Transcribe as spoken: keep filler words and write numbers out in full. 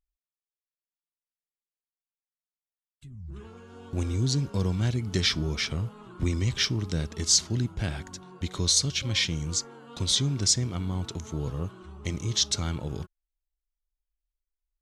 When using automatic dishwasher, we make sure that it's fully packed because such machines consume the same amount of water in each time of operation.